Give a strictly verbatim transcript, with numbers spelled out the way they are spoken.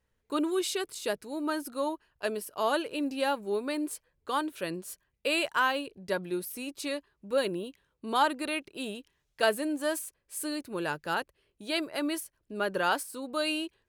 کُنوُہ شیتھ شتوُہ منٛز گوٚو أمِس آل India women's conference A I W C چہِ بٲنی مارگریٹ ای کزٕنزَس سۭتۍ مُلاقات، ییٚمۍ أمِس مدراس صوبٲئی۔